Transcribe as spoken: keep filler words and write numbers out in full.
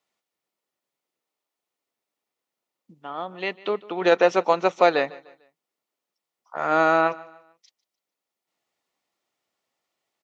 नाम ले तो टूट जाता है, ऐसा कौन सा फल है? आ,